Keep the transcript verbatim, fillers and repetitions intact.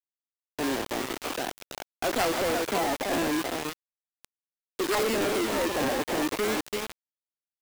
Okay, so it's called, um, the government is a complete